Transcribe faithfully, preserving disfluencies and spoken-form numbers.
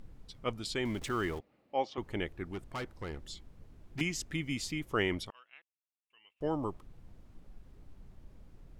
of the same material, also connected with pipe clamps. These P V C frames are from a former